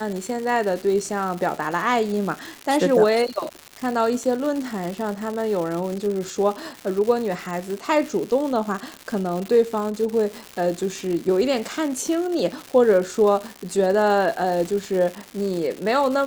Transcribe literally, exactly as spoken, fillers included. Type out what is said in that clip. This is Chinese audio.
你现在的对象表达了爱意嘛，但是我也有看到一些论坛上，他们有人就是说，呃、如果女孩子太主动的话，可能对方就会呃，就是有一点看轻你，或者说觉得呃，就是你没有那